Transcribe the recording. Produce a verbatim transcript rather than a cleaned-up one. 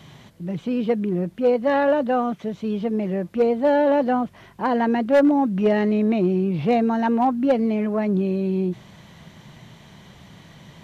Ben, si j'ai mis le pied à la danse, si j'ai mis le pied à la danse, à la main de mon bien-aimé, j'ai mon amour bien éloigné.